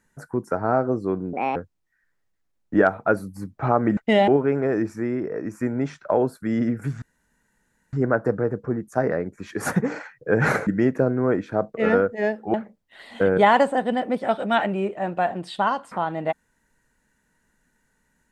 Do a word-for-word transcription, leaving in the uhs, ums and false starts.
ganz kurze Haare, so ein, äh, ja, also so ein paar Millionen Ja. Ohrringe. Ich sehe, ich sehe nicht aus wie, wie jemand, der bei der Polizei eigentlich ist. Äh, die Meter nur, ich habe Ja, äh, ja, oh, ja. äh, Ja, das erinnert mich auch immer an die, ähm, bei, ans Schwarzfahren in der